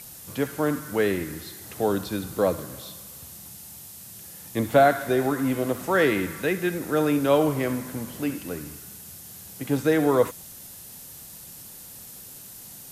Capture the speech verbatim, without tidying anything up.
different ways towards his brothers. In fact, they were even afraid. They didn't really know him completely because they were afraid